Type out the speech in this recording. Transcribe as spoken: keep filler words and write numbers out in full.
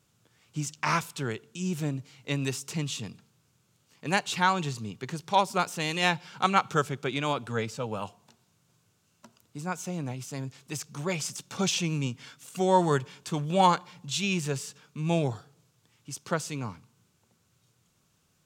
He's after it, even in this tension. And that challenges me because Paul's not saying, yeah, I'm not perfect, but you know what? Grace, oh well. He's not saying that. He's saying this grace, it's pushing me forward to want Jesus more. He's pressing on.